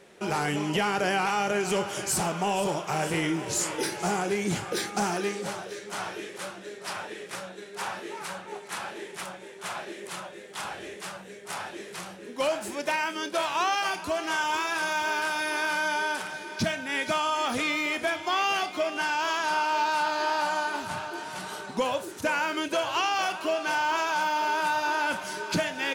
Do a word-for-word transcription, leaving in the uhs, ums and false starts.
Langiare arzo Samo Ali Ali Ali گفتم دعا کنم که نگاهی به ما کنم گفتم دعا کنم که